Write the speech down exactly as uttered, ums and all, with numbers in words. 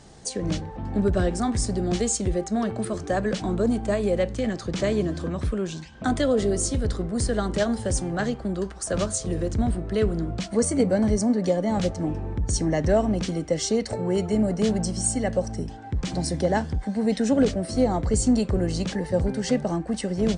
On peut par exemple se demander si le vêtement est confortable, en bon état et adapté à notre taille et notre morphologie. Interrogez aussi votre boussole interne façon Marie Kondo pour savoir si le vêtement vous plaît ou non. Voici des bonnes raisons de garder un vêtement. Si on l'adore mais qu'il est taché, troué, démodé ou difficile à porter. Dans ce cas-là, vous pouvez toujours le confier à un pressing écologique, le faire retoucher par un couturier ou